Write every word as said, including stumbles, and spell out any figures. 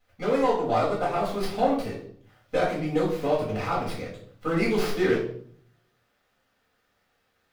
knowing all the while that the house was haunted. There can be no thought of inhabiting it, for an evil spirit